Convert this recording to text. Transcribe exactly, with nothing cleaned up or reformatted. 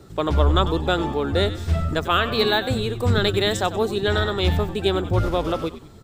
பண்ண போகிறோம்னா புர்பேங்க் போல்டு. இந்த ஃபாண்டி எல்லாத்தையும் இருக்கும்னு நினைக்கிறேன். சப்போஸ் இல்லைனா நம்ம எஃப்எஃப்டி கேமன் போட்டிருப்பாப்புல போய்